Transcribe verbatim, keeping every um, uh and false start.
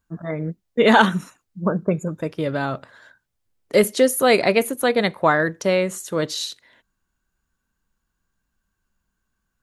Thing. Yeah. One thing I'm picky about. It's just like, I guess it's like an acquired taste, which